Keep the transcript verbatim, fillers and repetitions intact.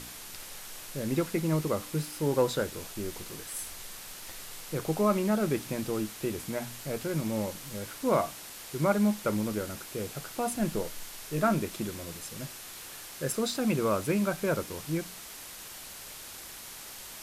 魅力的な音が服装がおしゃれということです。ここは見習うべき点と言っていいですね。というのも、服は生まれ持ったものではなくて ひゃくパーセント 選んで着るものですよね。そうした意味では全員がフェアだという